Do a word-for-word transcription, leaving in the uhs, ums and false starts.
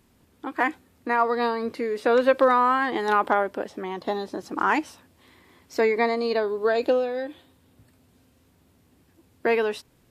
Okay, now we're going to sew the zipper on, and then I'll probably put some antennas and some ice. So you're going to need a regular, regular